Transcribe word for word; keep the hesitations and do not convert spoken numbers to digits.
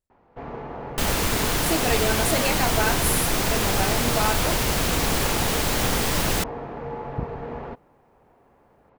Sí, pero yo no sería capaz de montar un barco.